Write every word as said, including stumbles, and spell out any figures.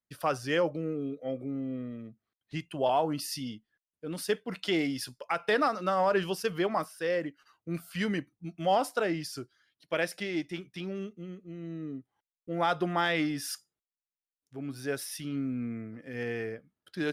de fazer algum, algum ritual em si. Eu não sei por que isso. Até na, na hora de você ver uma série, um filme, mostra isso. Que parece que tem, tem um, um, um, um lado mais, vamos dizer assim... É... Eu